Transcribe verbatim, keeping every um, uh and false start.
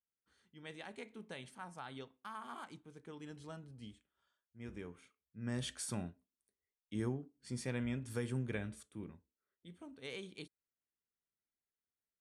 E o médico, ah, o que é que tu tens? Faz A. E ele, ah! E depois a Carolina Deslandes diz, meu Deus, mas que som. Eu, sinceramente, vejo um grande futuro. E pronto, é, é, é